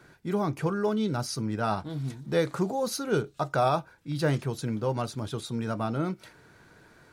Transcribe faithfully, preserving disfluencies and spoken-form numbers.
이러한 결론이 났습니다. 네, 그것을 아까 이장희 교수님도 말씀하셨습니다마는